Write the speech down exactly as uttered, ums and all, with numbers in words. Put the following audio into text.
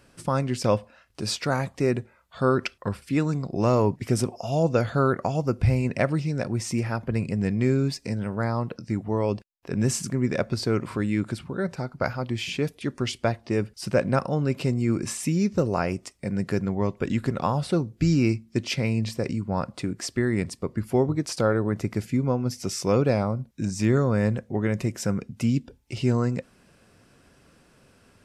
find yourself distracted, hurt, or feeling low because of all the hurt, all the pain, everything that we see happening in the news and around the world, then this is going to be the episode for you, because we're going to talk about how to shift your perspective so that not only can you see the light and the good in the world, but you can also be the change that you want to experience. But before we get started, we're going to take a few moments to slow down, zero in. We're going to take some deep healing